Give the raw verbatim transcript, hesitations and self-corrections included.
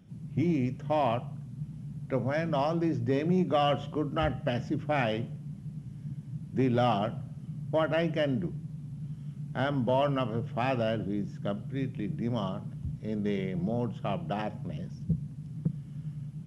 He thought that when all these demigods could not pacify the Lord, what I can do? I am born of a father who is completely demon in the modes of darkness.